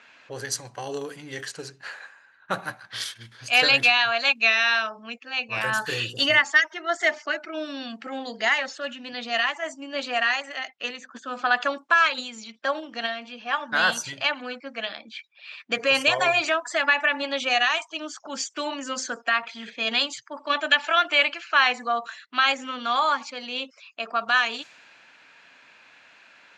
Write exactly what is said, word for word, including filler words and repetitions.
Pousei em São Paulo em êxtase. É Basicamente. legal, é legal, muito legal. Gostei, gostei. Engraçado que você foi para um para um lugar eu sou de Minas Gerais, as Minas Gerais, eh, eles costumam falar que é um país de tão grande, Ah, realmente sim. é muito grande. O Dependendo da pessoal região que você vai para Minas Gerais, tem uns costumes, uns sotaques diferentes por conta da fronteira que faz, igual mais no norte ali, é com a Bahia